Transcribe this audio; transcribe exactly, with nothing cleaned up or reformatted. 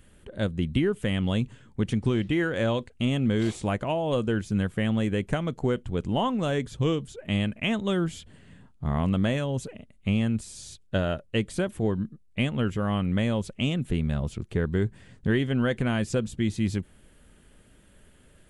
of the deer family, which include deer, elk, and moose. Like all others in their family, they come equipped with long legs, hooves, and antlers are on the males, and uh, except for antlers are on males and females with caribou. They're even recognized subspecies of